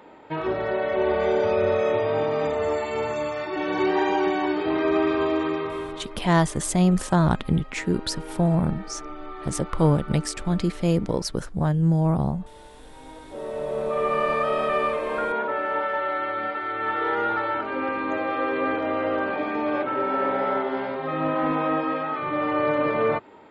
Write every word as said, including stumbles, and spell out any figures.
She casts the same thought into troops of forms, as a poet makes twenty fables with one moral.